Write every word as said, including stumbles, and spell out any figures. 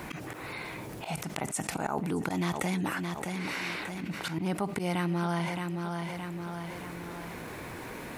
Je to predsa tvoja obľúbená téma. To nepopieram, ale...